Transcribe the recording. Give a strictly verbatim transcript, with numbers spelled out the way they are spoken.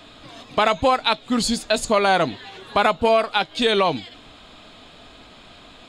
par rapport ak cursus scolaire am par rapport ak Thielom